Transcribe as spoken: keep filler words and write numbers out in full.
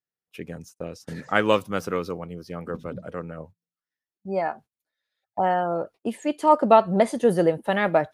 against us. And I loved Mesut Ozil when he was younger, but I don't know. Yeah. Uh, if we talk about Mesut Ozil in Fenerbahçe,